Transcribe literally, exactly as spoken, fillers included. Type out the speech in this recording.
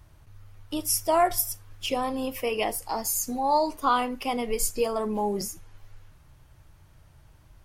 It stars Johnny Vegas, a small-time cannabis dealer Moz.